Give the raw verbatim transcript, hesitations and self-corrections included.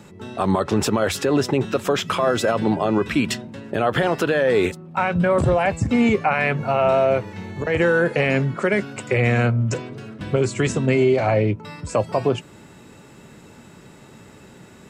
I'm Mark Linsenmeyer, still listening to the first Cars album on repeat. And our panel today... I'm Noah Berlatsky. I'm a writer and critic, and most recently I self-published.